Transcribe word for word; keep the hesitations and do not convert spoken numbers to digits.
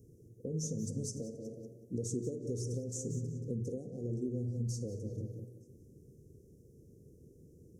Onze anys més tard, la ciutat de Stralsund entrà a la Lliga Hanseatic.